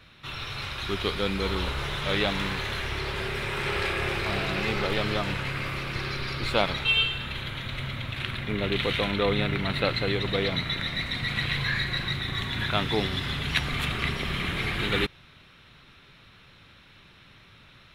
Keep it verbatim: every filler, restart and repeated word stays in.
Pucuk daun baru. Ayam. Nah, ini bayam yang besar. Tinggal dipotong daunnya, dimasak sayur bayam. Kangkung. Tinggal